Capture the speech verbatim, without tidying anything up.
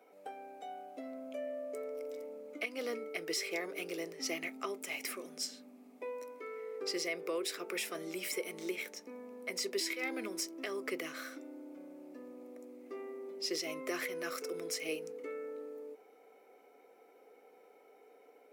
Engelen en beschermengelen zijn er altijd voor ons. Ze zijn boodschappers van liefde en licht en ze beschermen ons elke dag. Ze zijn dag en nacht om ons heen.